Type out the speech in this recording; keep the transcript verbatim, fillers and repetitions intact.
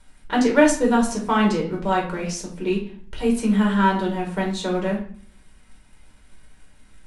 "And it rests with us to find it," replied Grace softly, placing her hand on her friend's shoulder.